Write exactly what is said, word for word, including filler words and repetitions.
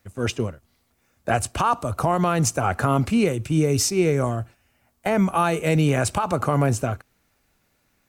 your first order. That's Papa Carmines dot com, P A P A C A R M I N E S, Papa Carmines dot com.